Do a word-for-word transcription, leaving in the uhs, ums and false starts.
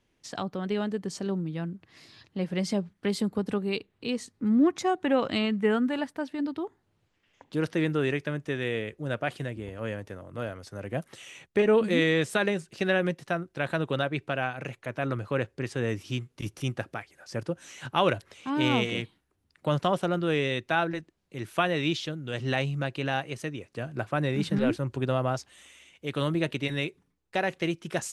automáticamente te sale un millón. La diferencia de precio encuentro que es mucha, pero eh, ¿de dónde la estás viendo tú? Yo lo estoy viendo directamente de una página que obviamente no, no voy a mencionar acá, pero Ujú. eh, salen, generalmente están trabajando con A P Is para rescatar los mejores precios de di- distintas páginas, ¿cierto? Ahora, Ah, ok. eh, cuando estamos hablando de tablet, el Fan Edition no es la misma que la S diez, ¿ya? La Fan Edition es la Ujú. versión un poquito más, más económica que tiene características